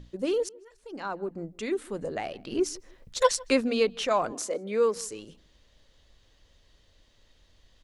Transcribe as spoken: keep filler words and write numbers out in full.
There's nothing I wouldn't do for the ladies. Just give me a chance and you'll see.